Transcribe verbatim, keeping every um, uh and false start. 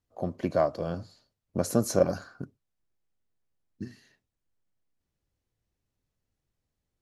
Complicato, eh? Abbastanza...